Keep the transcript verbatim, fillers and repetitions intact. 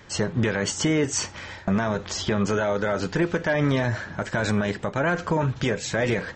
берасцеец. Нават ён задаў адразу тры пытання, адкажам на іх па парадку. Першы, Олег,